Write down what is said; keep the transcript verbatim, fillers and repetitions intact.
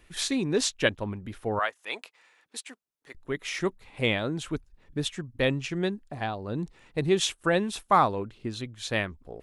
You've seen this gentleman before, I think. Mister Pickwick shook hands with Mister Benjamin Allen, and his friends followed his example.